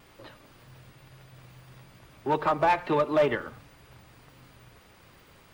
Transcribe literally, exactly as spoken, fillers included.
We'll come back to it later.